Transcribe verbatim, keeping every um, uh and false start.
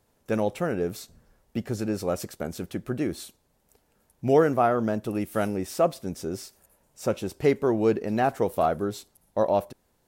than alternatives because it is less expensive to produce. More environmentally friendly substances, such as paper, wood, and natural fibers, are often